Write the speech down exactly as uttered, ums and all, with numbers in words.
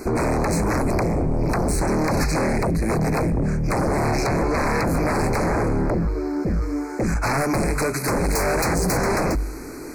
А мы как только расстались.